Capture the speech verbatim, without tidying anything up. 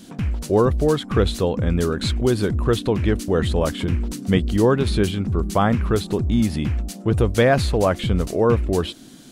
Auriforce Crystal and their exquisite crystal giftware selection make your decision for fine crystal easy with a vast selection of Auriforce